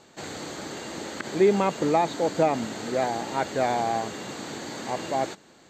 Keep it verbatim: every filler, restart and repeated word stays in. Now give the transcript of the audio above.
lima belas kodam ya, ada apa